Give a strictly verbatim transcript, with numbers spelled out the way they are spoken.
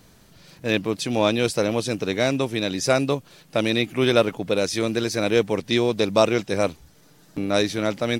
En el próximo año estaremos entregando, finalizando, también incluye la recuperación del escenario deportivo del barrio El Tejar. Adicional también